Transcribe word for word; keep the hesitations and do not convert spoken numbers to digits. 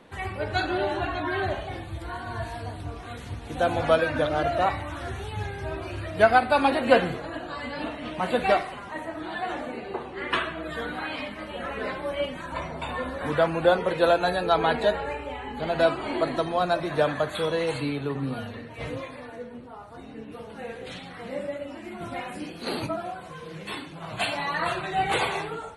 Kita mau balik Jakarta. Jakarta macet gak nih? Macet gak? Mudah-mudahan perjalanannya nggak macet karena ada pertemuan nanti jam empat sore di Lumia.